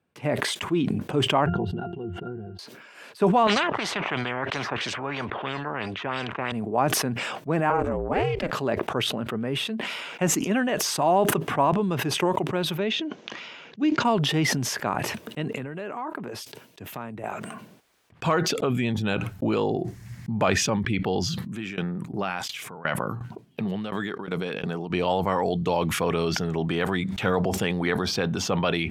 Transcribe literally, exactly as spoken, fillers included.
text, tweet, and post articles and upload photos. So while nineteenth-century Americans such as William Plumer and John Fanning Watson went out of their way to collect personal information, has the Internet solved the problem of historical preservation? We called Jason Scott, an Internet archivist, to find out. Parts of the Internet will, by some people's vision, last forever, and we'll never get rid of it, and it'll be all of our old dog photos, and it'll be every terrible thing we ever said to somebody